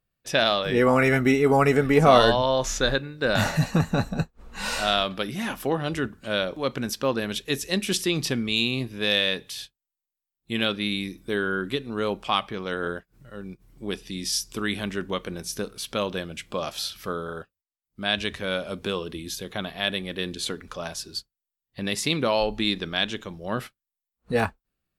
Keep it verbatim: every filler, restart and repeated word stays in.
Tally. It won't even be. It won't even be it's hard. All said and done. uh, but yeah, four hundred uh, weapon and spell damage. It's interesting to me that, you know, the they're getting real popular or, with these three hundred weapon and st- spell damage buffs for Magicka abilities. They're kind of adding it into certain classes, and they seem to all be the Magicka morph. Yeah.